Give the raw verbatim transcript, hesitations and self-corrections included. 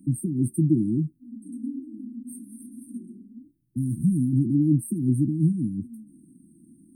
it says today, I have what the Lord says that I have.